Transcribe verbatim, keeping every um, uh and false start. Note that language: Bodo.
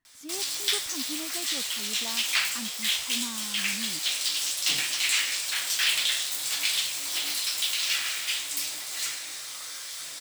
जेथिंबो फांथेनाय जायगायाव थायोब्ला आं गिथावना मोनो।